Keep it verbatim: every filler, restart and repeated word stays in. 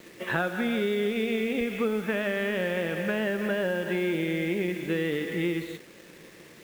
हबीब है मैं मरीज़ इश्क़